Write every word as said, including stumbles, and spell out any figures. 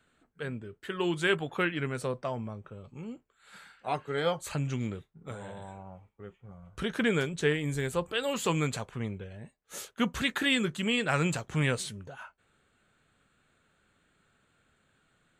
밴드 필로우즈의 보컬 이름에서 따온 만큼 음? 아 그래요? 산중늪. 네. 아 그랬구나. 프리크리는 제 인생에서 빼놓을 수 없는 작품인데 그 프리크리 느낌이 나는 작품이었습니다.